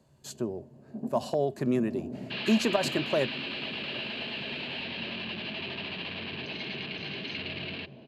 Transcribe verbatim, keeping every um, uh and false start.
stool, the whole community. Each of us can play a